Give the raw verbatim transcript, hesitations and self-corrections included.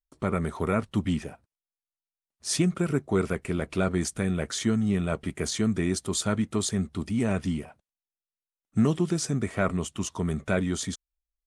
para mejorar tu vida. Siempre recuerda que la clave está en la acción y en la aplicación de estos hábitos en tu día a día. No dudes en dejarnos tus comentarios y